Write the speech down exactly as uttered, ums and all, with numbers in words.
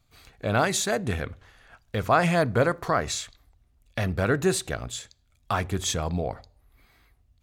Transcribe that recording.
And I said to him, if I had better price and better discounts, I could sell more.